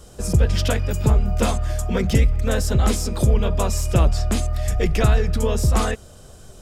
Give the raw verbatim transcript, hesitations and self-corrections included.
Dieses Battle steigt der Panda und mein Gegner ist ein asynchroner Bastard. Egal, du hast ein